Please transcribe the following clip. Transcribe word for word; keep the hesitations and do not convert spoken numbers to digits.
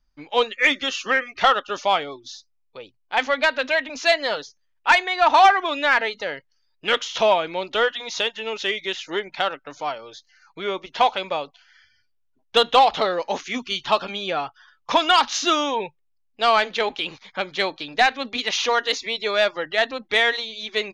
On Aegis Rim Character Files. Wait, I forgot the thirteen Sentinels. I make a horrible narrator. Next time on thirteen Sentinels Aegis Rim Character Files, we will be talking about the daughter of Yuki Takamiya, Konatsu! No, I'm joking. I'm joking. That would be the shortest video ever. That would barely even